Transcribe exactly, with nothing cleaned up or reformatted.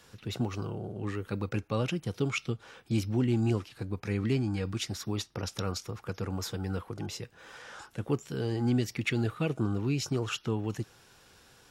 То есть можно уже как бы предположить о том, что есть более мелкие как бы проявления необычных свойств пространства, в котором мы с вами находимся. Так вот, немецкий ученый Хартман выяснил, что вот эти